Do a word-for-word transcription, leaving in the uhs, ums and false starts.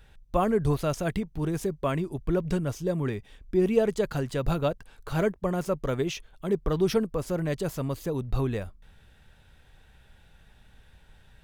पाणढोसासाठी पुरेसे पाणी उपलब्ध नसल्यामुळे पेरियारच्या खालच्या भागात खारटपणाचा प्रवेश आणि प्रदूषण पसरण्याच्या समस्या उद्भवल्या.